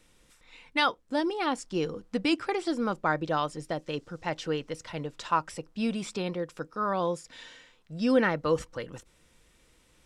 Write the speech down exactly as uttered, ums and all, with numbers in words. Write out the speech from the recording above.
Now, let me ask you, the big criticism of Barbie dolls is that they perpetuate this kind of toxic beauty standard for girls. You and I both played with